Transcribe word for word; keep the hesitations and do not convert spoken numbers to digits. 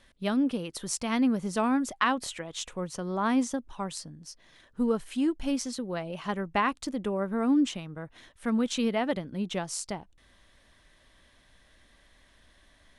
Young Gates was standing with his arms outstretched towards Eliza Parsons, who a few paces away had her back to the door of her own chamber, from which she had evidently just stepped.